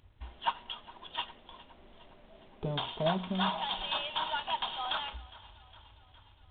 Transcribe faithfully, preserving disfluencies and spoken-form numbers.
Tem os pontos, né?